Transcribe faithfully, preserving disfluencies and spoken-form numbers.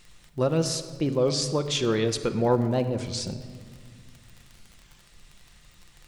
Let us be less luxurious but more magnificent.